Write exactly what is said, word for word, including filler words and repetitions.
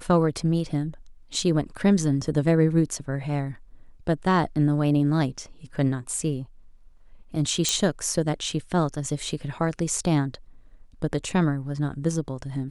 forward to meet him. She went crimson to the very roots of her hair, but that, in the waning light, he could not see. And she shook so that she felt as if she could hardly stand, but the tremor was not visible to him.